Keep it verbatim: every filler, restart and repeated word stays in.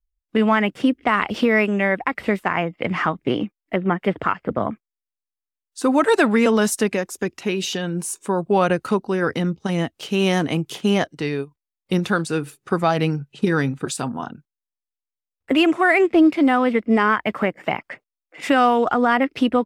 We want to keep that hearing nerve exercised and healthy as much as possible. So what are the realistic expectations for what a cochlear implant can and can't do in terms of providing hearing for someone? The important thing to know is it's not a quick fix. So a lot of people